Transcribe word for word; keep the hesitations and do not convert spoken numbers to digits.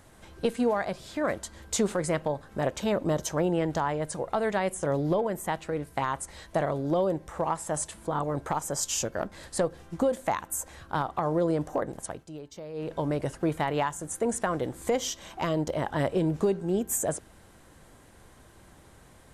If you are adherent to, for example, Mediter- Mediterranean diets or other diets that are low in saturated fats, that are low in processed flour and processed sugar, so good fats uh, are really important. That's why D H A, omega three fatty acids, things found in fish and uh, in good meats as